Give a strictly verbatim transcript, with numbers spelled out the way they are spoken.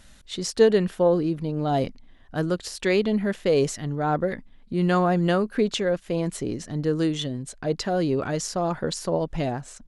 She stood in full evening light. I looked straight in her face, and Robert, you know I'm no creature of fancies and delusions. I tell you, I saw her soul pass.